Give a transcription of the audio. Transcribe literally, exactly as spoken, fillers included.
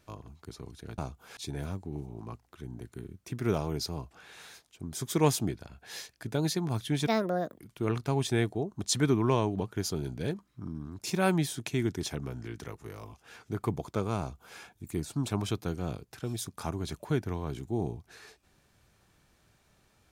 어, 그래서 제가 다 진행하고 막 그랬는데 그 티비로 나가고 그래서 좀 쑥스러웠습니다. 그 당시에 뭐 박지훈 씨랑 뭐 또 연락도 하고 지내고 뭐 집에도 놀러 가고 막 그랬었는데 음, 티라미수 케이크를 되게 잘 만들더라고요. 근데 그거 먹다가 이렇게 숨 잘못 쉬었다가 티라미수 가루가 제 코에 들어가지고